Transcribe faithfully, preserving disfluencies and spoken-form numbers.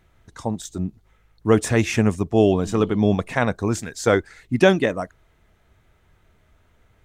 the constant rotation of the ball. It's a little bit more mechanical, isn't it? So you don't get that